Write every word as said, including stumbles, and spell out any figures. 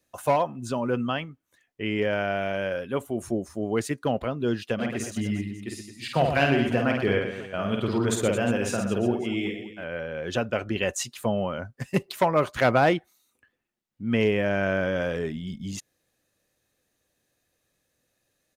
forme, disons-le de même. Et euh, là, il faut, faut, faut essayer de comprendre, là, justement, qu'est-ce qui, qu'est-ce qui, je comprends là, évidemment qu'on euh, a toujours le Slovan, Alessandro et euh, Jade Barbirati qui font, euh, qui font leur travail, mais euh, ils,